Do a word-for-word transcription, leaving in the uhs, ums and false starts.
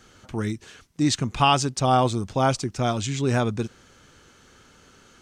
These composite tiles or the plastic tiles usually have a bit of